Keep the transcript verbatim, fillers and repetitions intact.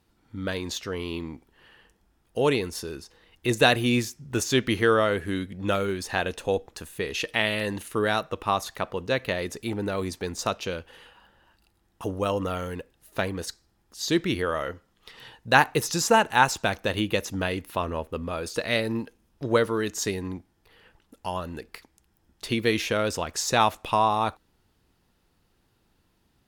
mainstream audiences, is that he's the superhero who knows how to talk to fish. And throughout the past couple of decades, even though he's been such a a well-known, famous superhero, that it's just that aspect that he gets made fun of the most. And whether it's in on T V shows like South Park,